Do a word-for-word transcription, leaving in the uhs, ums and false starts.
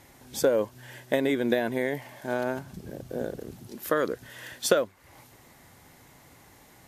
So, and even down here uh, uh, further. So,